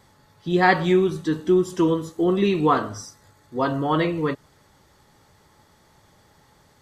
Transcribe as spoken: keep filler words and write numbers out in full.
He had used two stones only once, one morning when